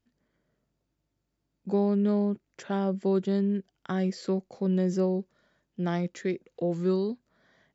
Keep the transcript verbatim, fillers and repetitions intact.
Gyno Travogen Isoconazole Nitrate Ovule